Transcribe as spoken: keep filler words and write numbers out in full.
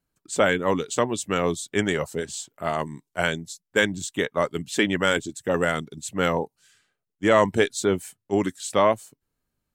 saying, oh, look, someone smells in the office, um, and then just get like the senior manager to go around and smell the armpits of all the staff.